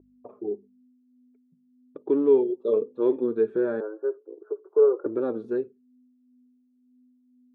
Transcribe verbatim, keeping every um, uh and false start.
أخوه. كله تو- توجه دفاعي يعني. شفت شفت الكورة كان بيلعب ازاي؟